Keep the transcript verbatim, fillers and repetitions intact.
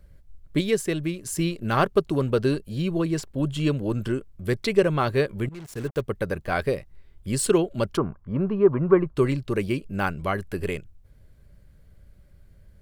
PSLV C நாற்பத்து ஒன்பது EOS பூஜ்யம் ஒன்று வெற்றிகரமாக விண்ணில் செலுத்தப்பட்டதற்காக இஸ்ரோ மற்றும் இந்திய விண்வெளித் தொழில் துறையை நான் வாழ்த்துகிறேன்.